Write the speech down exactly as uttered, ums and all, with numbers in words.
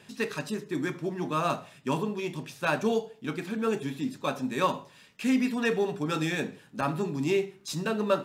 때 같이 했을 때 왜 보험료가 여성분이 더 비싸죠? 이렇게 설명해 드릴 수 있을 것 같은데요. 케이비손해보험 보면은 남성분이 진단금만